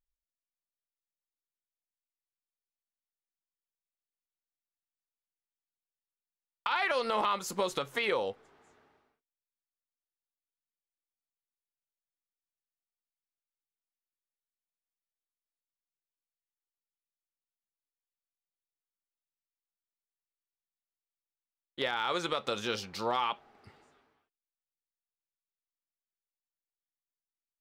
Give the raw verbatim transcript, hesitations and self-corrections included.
I don't know how I'm supposed to feel. Yeah, I was about to just drop.